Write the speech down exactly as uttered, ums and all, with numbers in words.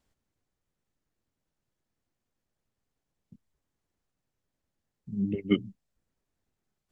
Nö.